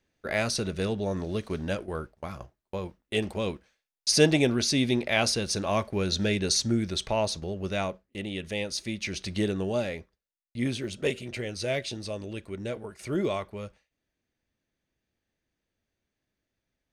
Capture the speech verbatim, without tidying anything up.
asset available on the Liquid network. Wow. Quote, end quote. Sending and receiving assets in Aqua is made as smooth as possible without any advanced features to get in the way. Users making transactions on the Liquid network through Aqua